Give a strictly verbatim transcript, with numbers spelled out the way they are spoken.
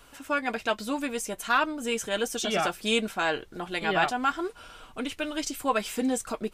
verfolgen, aber ich glaube, so wie wir es jetzt haben, sehe ich es realistisch, dass ja. wir es auf jeden Fall noch länger ja. weitermachen. Und ich bin richtig froh, aber ich finde, es kommt mir